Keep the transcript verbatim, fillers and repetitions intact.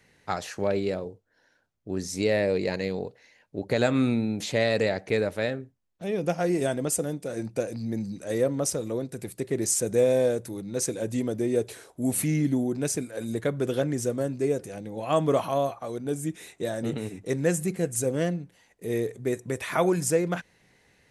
عشوائية و... وزياده يعني و... وكلام شارع كده، فاهم؟ ايوه ده حقيقي. يعني مثلا انت انت من ايام مثلا لو انت تفتكر السادات والناس القديمه ديت، وفيلو والناس ال- اللي كانت بتغني زمان ديت يعني، وعمرو حاحه والناس دي يعني. الناس دي كانت زمان آه، بت- بتحاول زي ما